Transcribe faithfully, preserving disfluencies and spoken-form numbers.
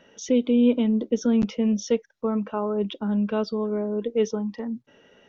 City and Islington Sixth Form College on Goswell Road, Islington.